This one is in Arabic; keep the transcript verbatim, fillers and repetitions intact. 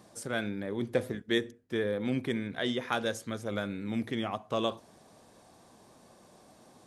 مثلا وانت في البيت ممكن اي حدث مثلا ممكن يعطلك.